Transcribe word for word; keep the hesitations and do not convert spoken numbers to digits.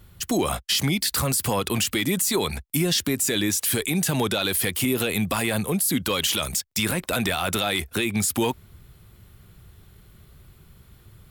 Spur, Schmied, Transport und Spedition. Ihr Spezialist für intermodale Verkehre in Bayern und Süddeutschland. Direkt an der A drei Regensburg.